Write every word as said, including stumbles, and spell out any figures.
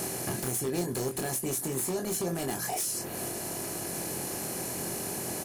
recibiendo otras distinciones y homenajes.